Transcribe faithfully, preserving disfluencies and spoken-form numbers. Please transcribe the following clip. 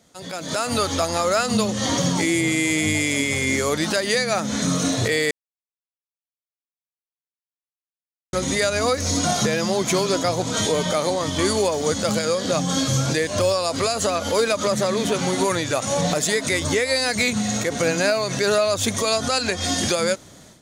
Están cantando, están hablando y ahorita llega. Eh, el día de hoy tenemos un show de cajos cajo antiguos, vuelta redonda de toda la plaza. Hoy la Plaza Luz es muy bonita, así es que lleguen aquí, que el plenero empieza a las cinco de la tarde y todavía...